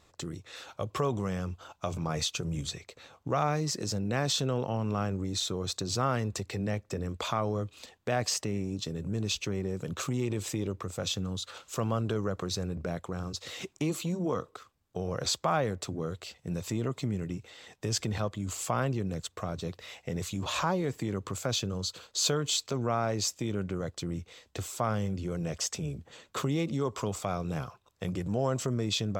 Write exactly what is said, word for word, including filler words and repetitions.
a program of Maestro Music. Rise is a national online resource designed to connect and empower backstage and administrative and creative theater professionals from underrepresented backgrounds. If you work or aspire to work in the theater community, this can help you find your next project. And if you hire theater professionals, search the Rise Theater Directory to find your next team. Create your profile now and get more information by